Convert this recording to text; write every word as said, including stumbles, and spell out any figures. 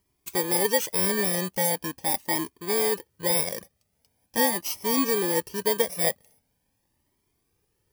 The largest online therapy platform worldwide. That's hundreds of people that have